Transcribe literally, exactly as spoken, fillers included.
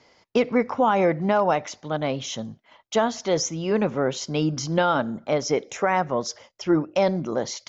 It required no explanation, just as the universe needs none as it travels through endless